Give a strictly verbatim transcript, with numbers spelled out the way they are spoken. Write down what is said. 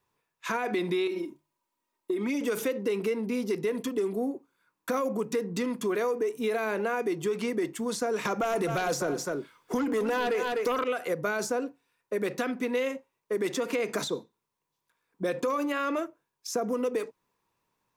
haa ɓe ndee'i. E miijo fedde ngendiije dentuɗe ngu kawgu teddintu rewɓe iranaaɓe jogiiɓe cuusal haɓaade baasal hulɓinaare torla e baasal e ɓe tampine e ɓe cokee kaso. Ɓe tooñaama sabu no ɓe